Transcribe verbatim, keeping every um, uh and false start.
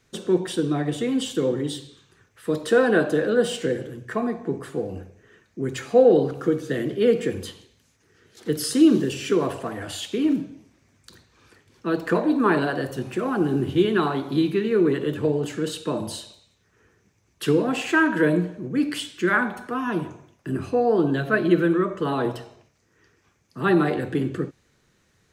books and magazine stories for Turner to illustrate in comic book form, which Hall could then agent. It seemed a surefire scheme. I'd copied my letter to John, and he and I eagerly awaited Hall's response. To our chagrin, weeks dragged by, and Hall never even replied. I might have been prepared.